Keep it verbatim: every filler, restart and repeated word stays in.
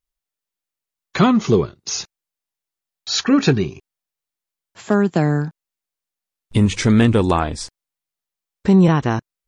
Confluence. Scrutiny. Further. Instrumentalize. Piñata.